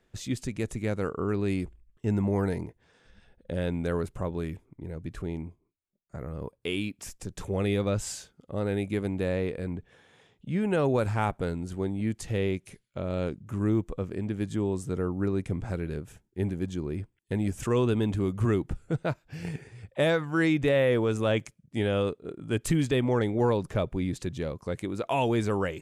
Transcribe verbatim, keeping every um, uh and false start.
used to get together early in the morning, and there was probably, you know, between, I don't know, eight to twenty of us on any given day. And you know what happens when you take a group of individuals that are really competitive individually and you throw them into a group. Every day was like, you know, the Tuesday morning World Cup, we used to joke. Like, it was always a race.